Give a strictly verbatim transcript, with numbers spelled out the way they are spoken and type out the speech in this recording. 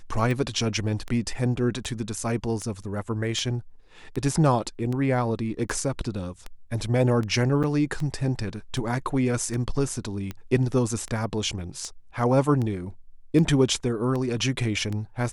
private judgment be tendered to the disciples of the Reformation, it is not in reality accepted of, and men are generally contented to acquiesce implicitly in those establishments, however new, into which their early education has